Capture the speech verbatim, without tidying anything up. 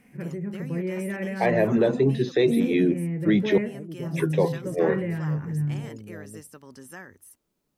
I have nothing to say to you. Rejoice, Mister Tulkinghorn. And irresistible desserts.